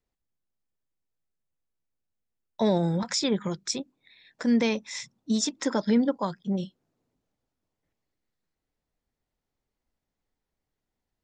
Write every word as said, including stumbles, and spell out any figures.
어, 확실히 그렇지. 근데 이집트가 더 힘들 것 같긴 해.